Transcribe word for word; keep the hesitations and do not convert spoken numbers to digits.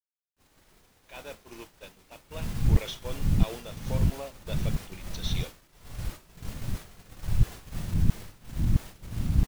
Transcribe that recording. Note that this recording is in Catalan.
Cada producte notable correspon a una fórmula de factorització.